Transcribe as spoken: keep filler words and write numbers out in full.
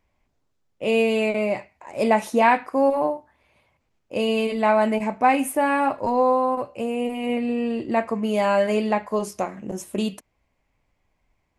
Eh, el ajiaco, eh, la bandeja paisa o el- la comida de la costa, los fritos.